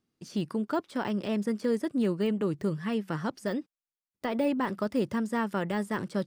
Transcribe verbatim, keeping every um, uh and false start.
chỉ cung cấp cho anh em dân chơi rất nhiều game đổi thưởng hay và hấp dẫn. Tại đây bạn có thể tham gia vào đa dạng trò